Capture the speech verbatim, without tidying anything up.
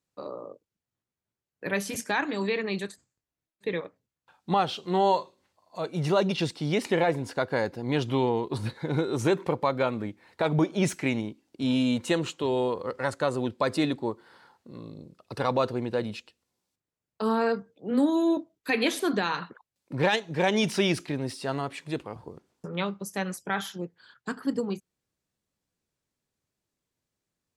э, российская армия уверенно идет вперед. Маш, но идеологически есть ли разница какая-то между зет-пропагандой, как бы искренней, и тем, что рассказывают по телеку, отрабатывая методички? А, ну, конечно, да. Гра- граница искренности, она вообще где проходит? Меня вот постоянно спрашивают, как вы думаете,